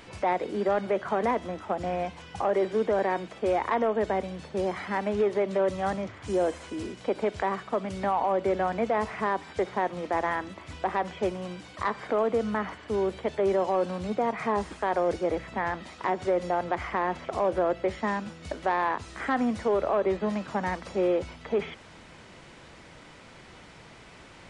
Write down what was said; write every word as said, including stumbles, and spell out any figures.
در ایران وکالت میکنه. آرزو دارم که علاوه بر این که همه زندانیان سیاسی که طبق احکام ناعادلانه در حبس به سر میبرند و همچنین افراد محصور که غیرقانونی در حبس قرار گرفتن از زندان و حصر آزاد بشن و همینطور آرزو میکنم که کشور